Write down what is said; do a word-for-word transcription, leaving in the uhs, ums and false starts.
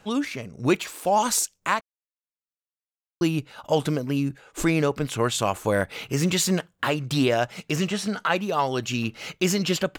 solution, which FOSS actually ultimately free and open source software isn't just an idea, isn't just an ideology, isn't just a